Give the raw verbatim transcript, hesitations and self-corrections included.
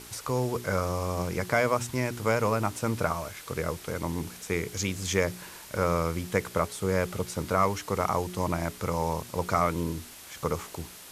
Jaká je vlastně tvoje role na centrále Škody Auto? Jenom chci říct, že Vítek pracuje pro centrálu Škoda Auto, ne pro lokální Škodovku.